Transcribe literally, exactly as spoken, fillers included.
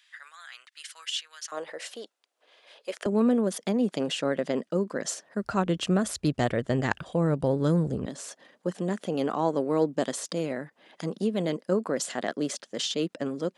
her mind before she was on her feet. If the woman was anything short of an ogress, her cottage must be better than that horrible loneliness, with nothing in all the world but a stair, and even an ogress had at least the shape and look